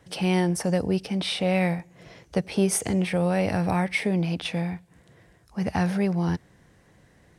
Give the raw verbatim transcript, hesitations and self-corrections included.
can, so that we can share the peace and joy of our true nature with everyone.